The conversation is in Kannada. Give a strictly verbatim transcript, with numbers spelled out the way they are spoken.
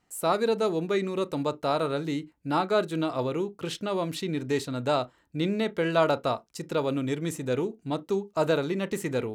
ಸಾವಿರದ ಒಂಬೈನೂರ ತೊಂಬತ್ತಾರರಲ್ಲಿ, ನಾಗಾರ್ಜುನ ಅವರು ಕೃಷ್ಣ ವಂಶಿ ನಿರ್ದೇಶನದ ನಿನ್ನೆ ಪೆಳ್ಲಾಡತಾ ಚಿತ್ರವನ್ನು ನಿರ್ಮಿಸಿದರು ಮತ್ತು ಅದರಲ್ಲಿ ನಟಿಸಿದರು.